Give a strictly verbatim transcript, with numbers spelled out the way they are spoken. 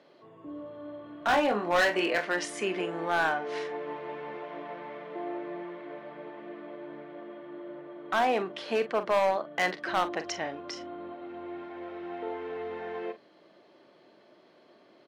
I am worthy of receiving love. I am capable and competent.